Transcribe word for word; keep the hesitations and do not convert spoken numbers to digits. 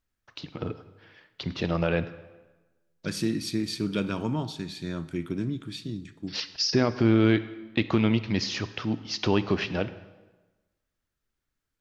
qui me, qui me tiennent en haleine. Bah, c'est c'est- c'est au-delà d'un roman, c'est c'est un peu économique aussi, du coup. C'est un peu économique, mais surtout historique au final.